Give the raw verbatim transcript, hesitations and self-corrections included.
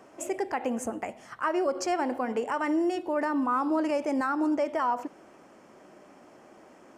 basic cuttings ఉంటాయి, అవి వచ్చేవనుకోండి అవన్నీ కూడా మామూలుగా అయితే నా ముందైతే ఆఫ్